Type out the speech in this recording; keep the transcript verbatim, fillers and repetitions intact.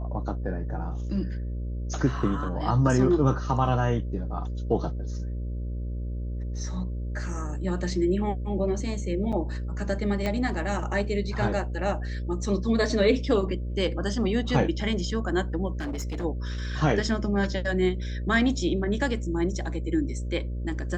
分かってないから、うん、作ってみてもあんまりうまくはまらないっていうのが多かったですね。そっか。いや私ね日本語の先生も片手間でやりながら空いてる時間があったら、はいまあ、その友達の影響を受けて私も YouTube にチャレンジしようかなって思ったんですけど、はい、私の友達はね毎日今にかげつ毎日上げてるんですって。なんか雑